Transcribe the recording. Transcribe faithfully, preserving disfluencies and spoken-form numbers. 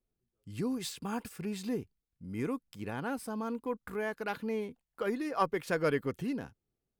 यो स्मार्ट फ्रिजले मेरो किराना सामानको ट्र्याक राख्ने कहिल्यै अपेक्षा गरेको थिइनँ।